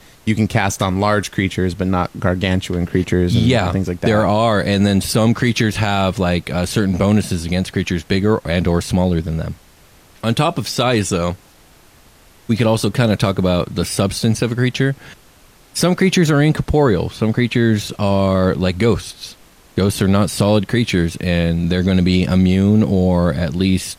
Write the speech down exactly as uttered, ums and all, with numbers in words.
you can cast on large creatures, but not gargantuan creatures and yeah, things like that. There are, and then some creatures have like uh, certain bonuses against creatures bigger and or smaller than them. On top of size, though, we could also kind of talk about the substance of a creature. Some creatures are incorporeal. Some creatures are like ghosts. Ghosts are not solid creatures, and they're going to be immune or at least